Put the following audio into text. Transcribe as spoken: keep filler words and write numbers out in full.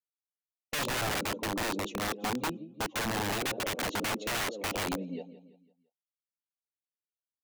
És del Congrés Nacional Indi i fou nomenada per la presidència de l'Esquerra Índia.